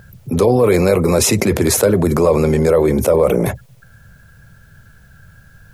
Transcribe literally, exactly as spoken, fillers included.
Доллар и энергоносители перестали быть главными мировыми товарами.